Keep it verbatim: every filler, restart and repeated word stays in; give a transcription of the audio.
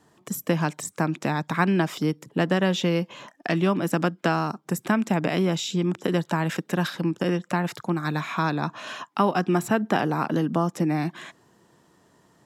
تستاهل تستمتع، تعنفت لدرجة اليوم إذا بدها تستمتع بأي شيء ما بتقدر تعرف ترخي، ما بتقدر تعرف تكون على حالها. أو قد ما صدق العقل الباطني